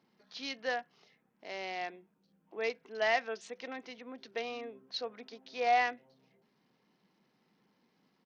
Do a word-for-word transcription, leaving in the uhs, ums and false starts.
tida, é, weight level, isso aqui eu não entendi muito bem sobre o que que é.